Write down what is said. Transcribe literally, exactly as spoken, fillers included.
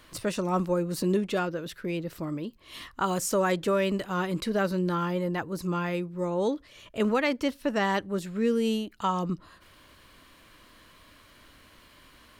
Special Envoy was a new job that was created for me. Uh, so I joined uh, in two thousand nine, and that was my role. And what I did for that was really um,